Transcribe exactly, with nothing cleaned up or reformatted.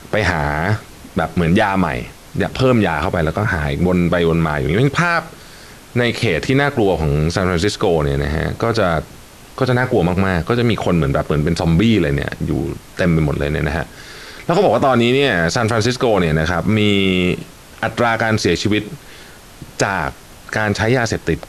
ไปหาแบบเหมือนยาใหม่เนี่ยเพิ่มยาเข้าไปแล้วก็หายวนไปวนมาอย่างนี้ภาพในเขตที่น่ากลัวของซานฟรานซิสโกเนี่ยนะฮะก็จะก็จะน่ากลัวมากๆก็จะมีคนเหมือนแบบเหมือนเป็นซอมบี้เลยเนี่ยอยู่เต็มไปหมดเลยเนี่ยนะฮะแล้วเขาบอกว่าตอนนี้เนี่ยซานฟรานซิสโกเนี่ยนะครับมีอัตราการเสียชีวิตจากการใช้ยาเสพติด